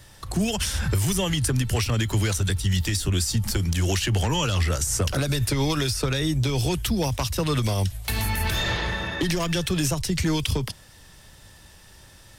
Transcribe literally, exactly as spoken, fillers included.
Cours vous invite samedi prochain à découvrir cette activité sur le site du Rocher Branlant à l'Arjas. La météo, le soleil de retour à partir de demain. Il y aura bientôt des articles et autres